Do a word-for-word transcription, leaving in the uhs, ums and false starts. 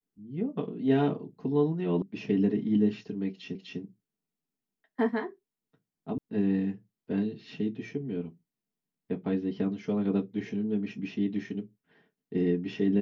Yo, ya kullanılıyor bir şeyleri iyileştirmek için. Hı hı. Ama e, ben şey düşünmüyorum. Yapay zekanın şu ana kadar düşünülmemiş bir şeyi düşünüp e, bir şeyleri